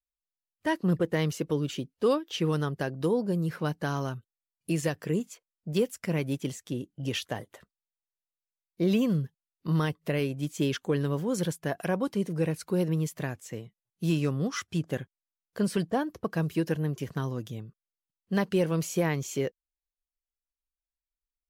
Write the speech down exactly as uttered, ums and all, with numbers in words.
Так мы пытаемся получить то, чего нам так долго не хватало, и закрыть детско-родительский гештальт. Лин, мать троих детей школьного возраста, работает в городской администрации. Ее муж, Питер, консультант по компьютерным технологиям. На первом сеансе